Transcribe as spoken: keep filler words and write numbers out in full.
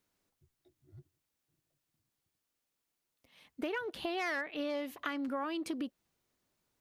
They don't care if I'm growing to be